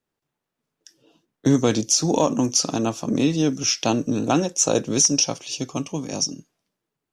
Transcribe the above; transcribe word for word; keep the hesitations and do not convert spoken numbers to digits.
Über die Zuordnung zu einer Familie bestanden lange Zeit wissenschaftliche Kontroversen.